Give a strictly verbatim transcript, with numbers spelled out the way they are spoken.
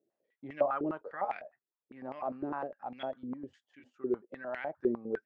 you know, I want to cry. You know, I'm not I'm not used to sort of interacting with